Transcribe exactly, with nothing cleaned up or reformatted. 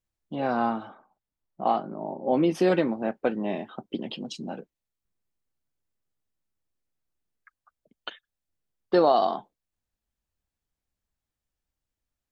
いやー、あの、お水よりもやっぱりね、ハッピーな気持ちになる。では、